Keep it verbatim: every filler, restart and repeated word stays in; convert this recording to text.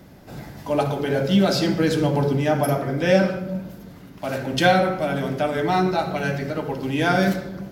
Con las cooperativas siempre es una oportunidad para aprender, para escuchar, para levantar demandas, para detectar oportunidades.